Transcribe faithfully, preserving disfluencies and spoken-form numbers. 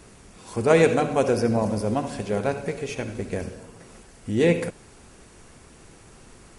خدایا من بعد از امام زمان خجالت بکشم بگم یک